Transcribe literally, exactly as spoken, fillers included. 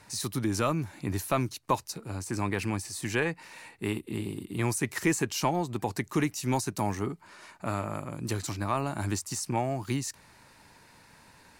C'est surtout des hommes et des femmes qui portent euh, ces engagements et ces sujets. Et, et, et on s'est créé cette chance de porter collectivement cet enjeu. Euh, direction générale, investissement, risque.